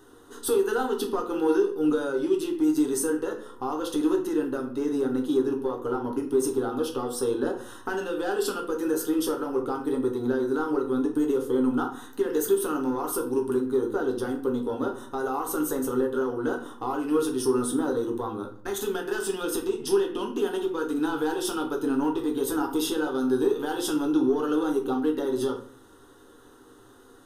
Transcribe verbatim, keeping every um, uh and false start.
So இதெல்லாம் வச்சு பார்க்கும்போது உங்கள் யூஜி பிஜி ரிசல்ட்டை ஆகஸ்ட் இருபத்தி ரெண்டாம் தேதி அன்னைக்கு எதிர்பார்க்கலாம் அப்படின்னு பேசிக்கிறாங்க ஸ்டாஃப் சைடில். அண்ட் இந்த வேல்யூஷனை பற்றி இந்த ஸ்க்ரீன்ஷாட்லாம் உங்களுக்கு காமிக்கிறேன் பார்த்தீங்களா, இதெல்லாம் உங்களுக்கு வந்து பிடிஎஃப் வேணும்னா கீழே டிஸ்கிரிப்ஷனில் நம்ம வாட்ஸ்அப் குரூப் லிங்க் இருக்குது, அதில் ஜாயின் பண்ணிக்கோங்க. அதில் ஆர்ட்ஸ் அண்ட் சயின்ஸ் ரிலேட்டடாக உள்ள ஆல் யூனிவர்சிட்டி ஸ்டூடெண்ட்ஸுமே அதில் இருப்பாங்க. Next Madras university July twenty அன்னைக்கு பார்த்தீங்கன்னா வேல்யூஷனை பற்றின நோட்டிஃபிகேஷன் அஃபிஷியலாக வந்தது. வேல்யூஷன் வந்து ஓரளவு அங்கே கம்ப்ளீட் ஆயிடுச்சு.